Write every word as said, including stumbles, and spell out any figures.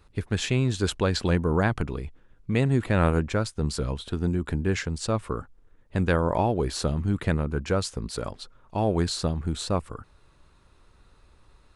If machines displace labor rapidly, men who cannot adjust themselves to the new conditions suffer, and there are always some who cannot adjust themselves, always some who suffer.